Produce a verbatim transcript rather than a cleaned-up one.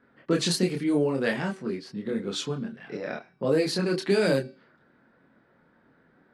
But just think if you were one of the athletes and you're going to go swimming now. Yeah. Well, they said it's good.